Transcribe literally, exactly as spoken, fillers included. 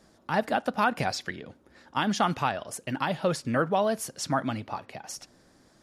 I've got the podcast for you. I'm Sean Pyles, and I host NerdWallet's Smart Money Podcast.